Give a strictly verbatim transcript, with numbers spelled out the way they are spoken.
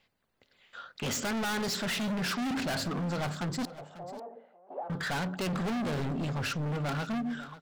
Gestern waren es verschiedene Schulklassen unserer Franziskus, die am Grab der Gründerin ihrer Schule waren